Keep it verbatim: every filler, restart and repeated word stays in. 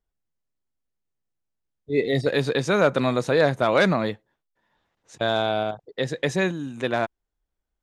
Y eso, eso- ese dato no lo sabía, está bueno, oye. O sea, ese ese es el de la